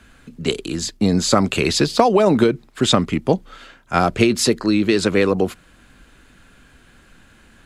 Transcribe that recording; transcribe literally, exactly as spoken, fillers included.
days in some cases. It's all well and good for some people. Uh, paid sick leave is available